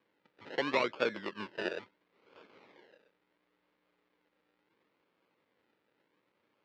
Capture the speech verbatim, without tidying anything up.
Some guy tried to get me killed.